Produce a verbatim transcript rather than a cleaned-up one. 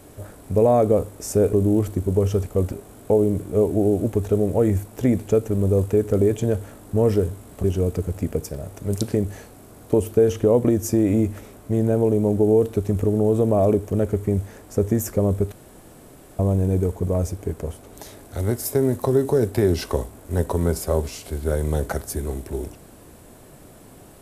blaga se produžiti i poboljšati kvalitet. Ovim upotrebom ovih tri do četiri modaliteta liječenja može poboljšati života kod tih pacijenata. Međutim, to su teški oblici i mi ne volimo govoriti o tim prognozama, ali po nekakvim statistikama petavanje ne ide oko dvadeset pet posto. A recite mi koliko je teško nekome saopštiti da ima karcinom pluća?